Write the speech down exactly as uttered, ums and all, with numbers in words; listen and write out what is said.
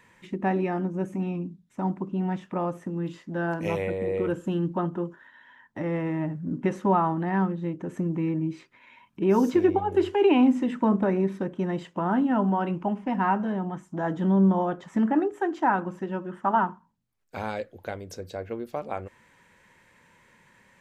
Os italianos, assim, são um pouquinho mais próximos da nossa cultura, É, assim, enquanto é, pessoal, né? O jeito, assim, deles. Eu tive boas sim. experiências quanto a isso aqui na Espanha. Eu moro em Ponferrada, é uma cidade no norte, assim, no caminho de Santiago, você já ouviu falar? Ah, o Caminho de Santiago já ouvi falar.